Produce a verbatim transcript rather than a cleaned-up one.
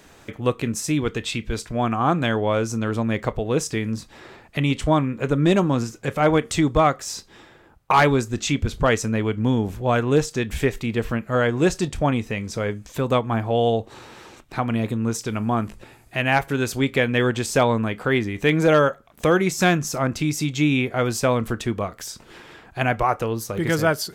like look and see what the cheapest one on there was, and there was only a couple listings, and each one at the minimum was, if I went two bucks, I was the cheapest price, and they would move. Well, I listed fifty different, or I listed twenty things, so I filled out my whole how many I can list in a month. And after this weekend, they were just selling like crazy. Things that are thirty cents on T C G, I was selling for two bucks. And I bought those like because that's